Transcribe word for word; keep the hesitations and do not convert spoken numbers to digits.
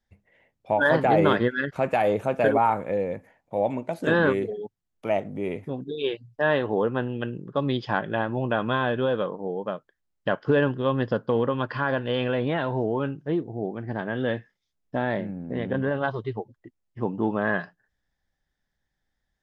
พอเข้าใจนิดหน่อยใช่ไหมเข้าใจเข้าใจสรุปบ้างเออผมว่ามันก็สเออนุกดีโหแปลกดีสนุกดีใช่โหมันมันก็มีฉากดราม่งดราม่าด้วยแบบโหแบบจากเพื่อนก็เป็นศัตรูต้องมาฆ่ากันเองอะไรเงี้ยโอ้โหมันเฮ้ยโอ้โหมันขนาดนั้นเลยใช่อืก็อย่างก็เรื่องมล่าสุดที่ผมที่ผมดูมา